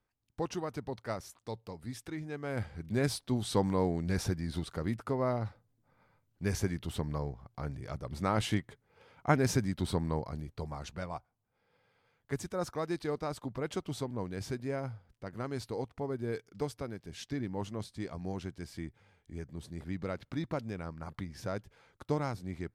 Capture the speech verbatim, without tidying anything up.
Počúvate podcast Toto vystrihneme. Dnes tu so mnou nesedí Zuzka Vítková, nesedí tu so mnou ani Adam Znášik a nesedí tu so mnou ani Tomáš Bela. Keď si teraz kladiete otázku, prečo tu so mnou nesedia, tak namiesto odpovede dostanete štyri možnosti a môžete si jednu z nich vybrať, prípadne nám napísať, ktorá z nich je